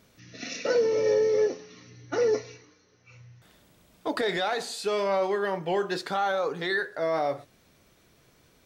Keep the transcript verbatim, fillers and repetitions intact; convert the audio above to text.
Okay guys, so uh, we're gonna board this coyote here. Uh,